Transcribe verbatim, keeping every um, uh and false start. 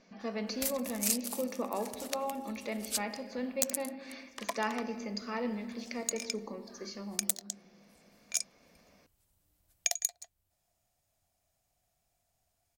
Präventive Unternehmenskultur aufzubauen und ständig weiterzuentwickeln, ist daher die zentrale Möglichkeit der Zukunftssicherung.